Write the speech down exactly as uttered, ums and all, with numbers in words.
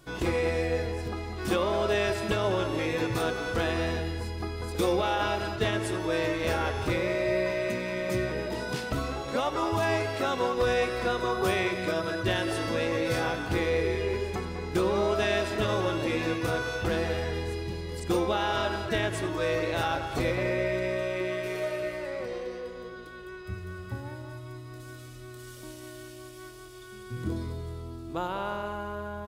Kids, no, there's no one here but friends. Let's go out and dance away our cares. Come away, come away, come away, come and dance away our cares. No, there's no one here but friends. Let's go out and dance away our cares. My